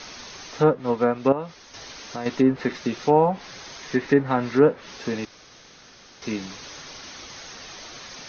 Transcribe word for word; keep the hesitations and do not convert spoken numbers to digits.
third November nineteen sixty-four, fifteen hundred twenty.